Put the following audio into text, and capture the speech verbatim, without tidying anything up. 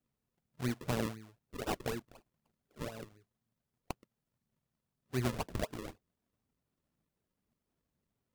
we can operate um, we can